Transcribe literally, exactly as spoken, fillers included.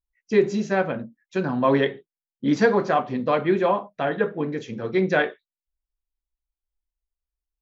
即係 G 七 進行貿易，而且個集團代表咗大約一半嘅全球經濟。